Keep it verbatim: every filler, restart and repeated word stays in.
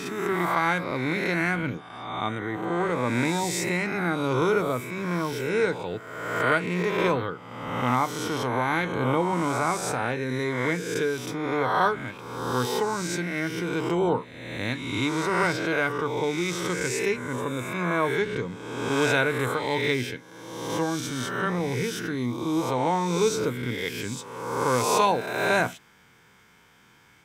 Tonight, a Lincoln Avenue, on the report of a male standing on the hood of a female's vehicle, threatening to kill her. When officers arrived, no one was outside, and they went to, to the apartment, where Sorensen answered the door, and he was arrested after police took a statement from the female victim, who was at a different location. Sorensen's criminal history includes a long list of convictions for assault, theft,